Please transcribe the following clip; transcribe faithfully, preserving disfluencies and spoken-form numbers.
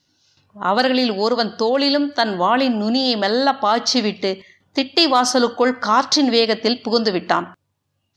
அவர்களில் ஒருவன் தோளிலும் தன் வாளின் நுனியை மெல்ல பாய்ச்சிவிட்டு திட்டி வாசலுக்குள் காற்றின் வேகத்தில் புகுந்து விட்டான்.